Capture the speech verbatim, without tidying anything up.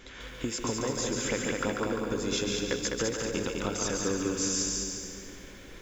His comments reflect the government position expressed in the past several years.